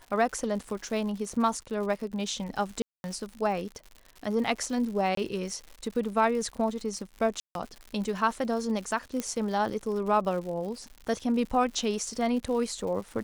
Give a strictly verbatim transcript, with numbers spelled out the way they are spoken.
are excellent for training his muscular recognition of difference of weight, and an excellent way is to put various quantities of birdshot into half a dozen exactly similar little rubber balls that can be purchased at any toy store for